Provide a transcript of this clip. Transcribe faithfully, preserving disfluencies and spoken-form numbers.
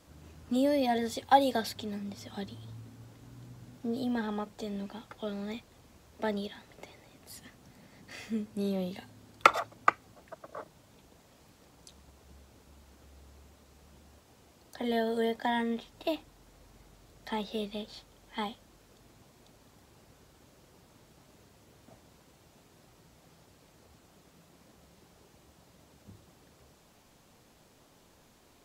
匂いあれ私アリが好きなんですよ。アリに今ハマってんのがこのねバニラみたいなやつ匂いがこれを上から塗って完成です。はい。